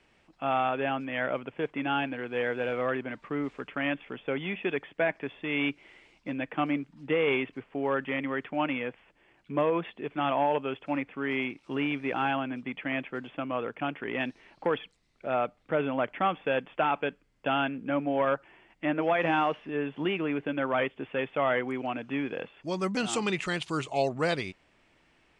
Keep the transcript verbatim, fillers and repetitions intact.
uh, down there of the fifty-nine that are there that have already been approved for transfer. So you should expect to see in the coming days before January twentieth, most, if not all, of those twenty-three leave the island and be transferred to some other country. And, of course, uh, President-elect Trump said, stop it, done, no more. And the White House is legally within their rights to say, sorry, we want to do this. Well, there have been um, so many transfers already